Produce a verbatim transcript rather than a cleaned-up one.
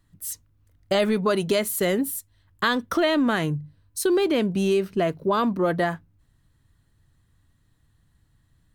Everybody get sense and clear mind, so make dem behave like one brother.